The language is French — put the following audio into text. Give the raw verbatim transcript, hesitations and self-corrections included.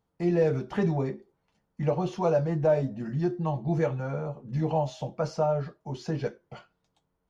Élève très doué, il reçoit la médaille de lieutenant-gouverneur durant son passage au cégep.